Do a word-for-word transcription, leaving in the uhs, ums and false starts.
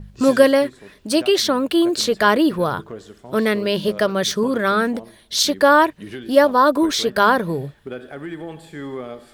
मुग़ल, जेके शौक़ीन शिकारी हुआ, उन्हनि में हिक मशहूरु रांदि शिकारु या वाघु शिकारु हो।